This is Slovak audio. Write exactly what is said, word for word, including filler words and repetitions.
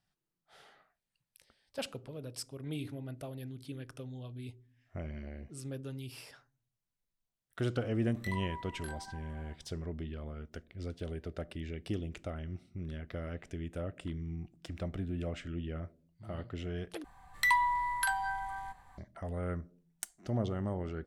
Ťažko povedať, skôr my ich momentálne nutíme k tomu, aby hej, hej. sme do nich... Akože to evidentne nie je to, čo vlastne chcem robiť, ale tak zatiaľ je to taký, že killing time, nejaká aktivita, kým, kým tam prídu ďalší ľudia. A akože... Ale to ma zaujímalo, že